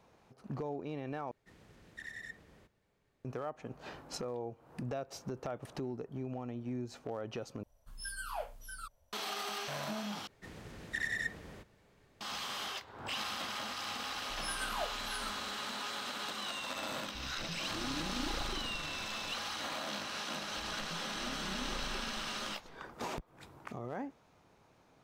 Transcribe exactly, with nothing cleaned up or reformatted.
go in and out interruption. So that's the type of tool that you want to use for adjustment. All right.